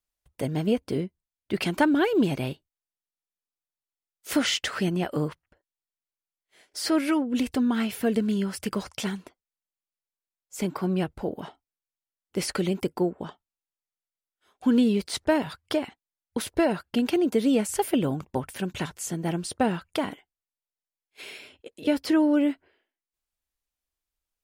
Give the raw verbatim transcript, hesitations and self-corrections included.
Men vet du, du kan ta Maj med dig. Först sken jag upp. Så roligt om Maj följde med oss till Gotland. Sen kom jag på. Det skulle inte gå. Hon är ju ett spöke. Och spöken kan inte resa för långt bort från platsen där de spökar. Jag tror...